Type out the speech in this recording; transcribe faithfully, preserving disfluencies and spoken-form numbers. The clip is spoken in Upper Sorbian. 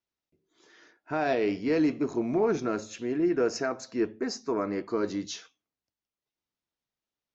Haj, jeli bychu móžnosć měli, do serbskeje pěstowarnje chodźić.